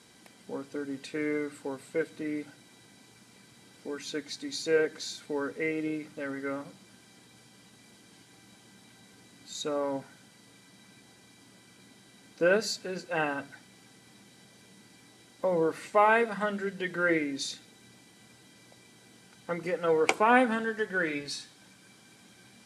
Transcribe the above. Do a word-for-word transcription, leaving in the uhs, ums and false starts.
four thirty-two, four fifty, four sixty-six, four eighty, there we go. So this is at over five hundred degrees. I'm getting over five hundred degrees